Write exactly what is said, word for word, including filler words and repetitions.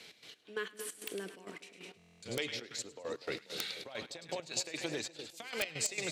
Maths laboratory. Matrix laboratory. Right, ten points at stake for this. Famine seems